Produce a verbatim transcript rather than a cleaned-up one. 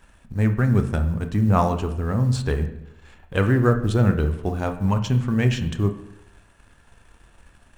and they bring with them a due knowledge of their own state, every representative will have much information to